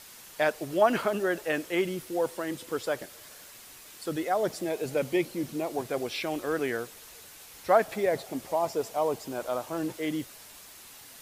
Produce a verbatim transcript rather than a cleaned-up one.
at one hundred eighty-four frames per second. So the AlexNet is that big, huge network that was shown earlier. DrivePX can process AlexNet at one hundred eighty